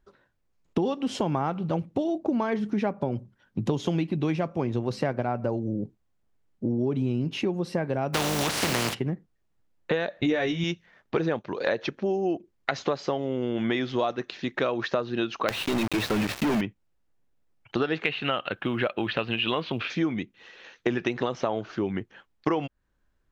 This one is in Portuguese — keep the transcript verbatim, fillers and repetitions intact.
todo somado dá um pouco mais do que o Japão. Então são meio que dois Japões. Ou você agrada o, o Oriente ou você agrada o Ocidente, né? É, e aí, por exemplo, é tipo a situação meio zoada que fica os Estados Unidos com a China em questão de filme. Toda vez que a China, que os Estados Unidos lança um filme, ele tem que lançar um filme pro